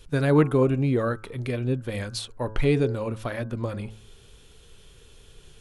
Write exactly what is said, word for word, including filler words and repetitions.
Then I would go to New York and get an advance or pay the note if I had the money.